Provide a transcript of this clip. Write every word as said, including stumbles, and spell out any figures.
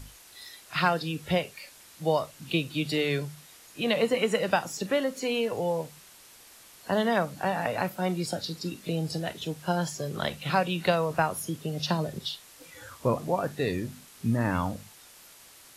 How do you pick what gig you do? You know, is it is it about stability, or I don't know. I, I find you such a deeply intellectual person. Like, how do you go about seeking a challenge? Well, what I do now